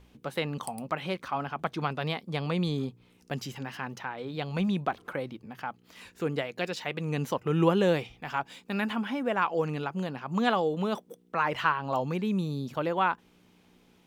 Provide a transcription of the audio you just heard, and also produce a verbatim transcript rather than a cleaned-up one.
เปอร์เซ็นต์ของประเทศเขานะครับปัจจุบันตอนนี้ยังไม่มีบัญชีธนาคารใช้ยังไม่มีบัตรเครดิตนะครับส่วนใหญ่ก็จะใช้เป็นเงินสดล้วนๆเลยนะครับดังนั้นทำให้เวลาโอนเงินรับเงินนะครับเมื่อเราเมื่อปลายทางเราไม่ได้มีเขาเรียกว่า